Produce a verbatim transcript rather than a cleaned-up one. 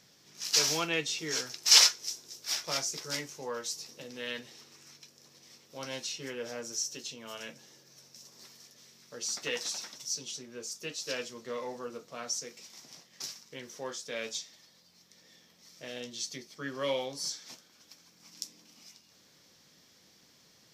We have one edge here, plastic reinforced, and then one edge here that has a stitching on it, or stitched. Essentially the stitched edge will go over the plastic reinforced edge, and just do three rolls.